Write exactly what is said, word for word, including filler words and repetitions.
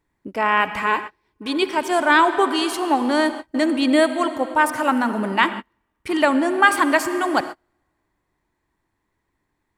गाधा! बिनि खाथियाव रावबो गैयै समावनो नों बिनो बलखौ पास खालामनांगौमोन ना? फिल्डआव नों मा सानगासिनो दंमोन?